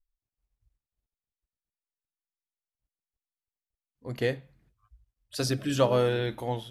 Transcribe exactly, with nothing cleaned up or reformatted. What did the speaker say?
Ok. Ça, c'est plus genre euh, quand